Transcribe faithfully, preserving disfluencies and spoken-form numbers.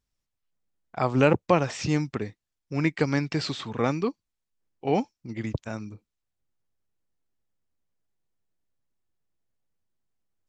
Hablar para siempre, únicamente susurrando o gritando.